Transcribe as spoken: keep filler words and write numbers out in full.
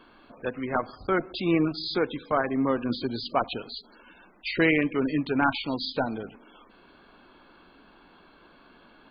that we have thirteen certified emergency dispatchers trained to an international standard